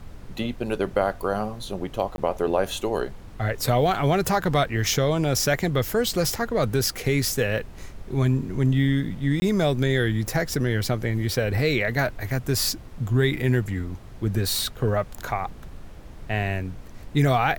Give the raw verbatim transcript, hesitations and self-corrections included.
deep into their backgrounds and we talk about their life story. All right, so I want I want to talk about your show in a second, but first let's talk about this case that when when you, you emailed me or you texted me or something and you said, hey, I got I got this great interview with this corrupt cop. And, you know, I